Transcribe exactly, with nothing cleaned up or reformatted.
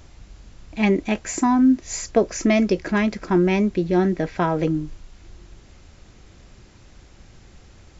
An Exxon spokesman declined to comment beyond the filing.